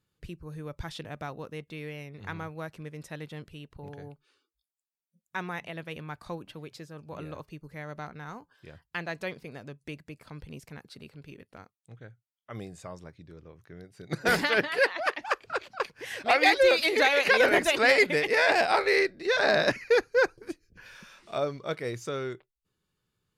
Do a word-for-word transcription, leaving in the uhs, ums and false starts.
people who are passionate about what they're doing? Mm. Am I working with intelligent people? Okay. Am I elevating my culture, which is what yeah. a lot of people care about now? Yeah. And I don't think that the big, big companies can actually compete with that. Okay. I mean, it sounds like you do a lot of convincing. I mean, you, you kind of explained it. Yeah. I mean, yeah. um, okay. So